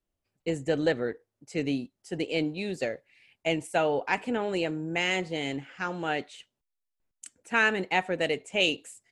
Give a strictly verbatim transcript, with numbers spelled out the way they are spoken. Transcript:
is delivered to the to the end user. And so I can only imagine how much time and effort that it takes